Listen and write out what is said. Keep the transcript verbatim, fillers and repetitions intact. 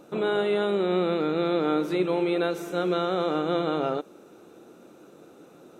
ما ينزل من السماء